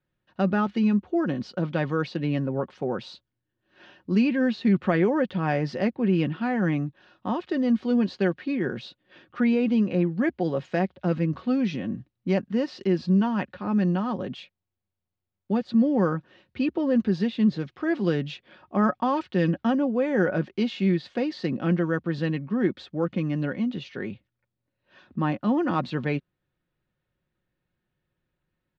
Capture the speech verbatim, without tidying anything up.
about the importance of diversity in the workforce. Leaders who prioritize equity in hiring often influence their peers, creating a ripple effect of inclusion, yet this is not common knowledge. What's more, people in positions of privilege are often unaware of issues facing underrepresented groups working in their industry. My own observation